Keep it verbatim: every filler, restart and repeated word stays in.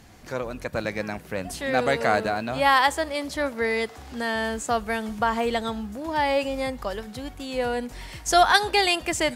Karoon ka talaga ng friends True. na barkada, ano? Yeah, as an introvert na sobrang bahay lang ang buhay, ganyan, Call of Duty yun. So, ang galing kasi